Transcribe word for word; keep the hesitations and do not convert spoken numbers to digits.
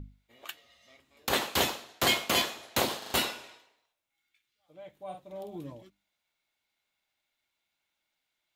tre quattro uno